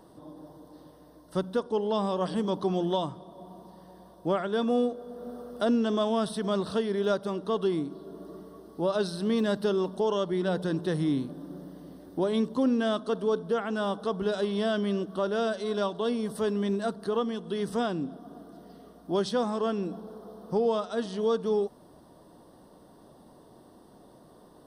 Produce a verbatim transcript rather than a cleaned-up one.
فاتقوا الله رحمكم الله، واعلموا أن مواسم الخير لا تنقضي وأزمنة القرب لا تنتهي، وإن كنا قد ودعنا قبل أيام قلائل ضيفا من أكرم الضيفان، وشهرا هو أجود